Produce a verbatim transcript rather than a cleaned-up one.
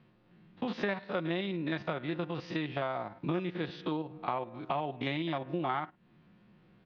Por certo também, nessa vida, você já manifestou a alguém algum ato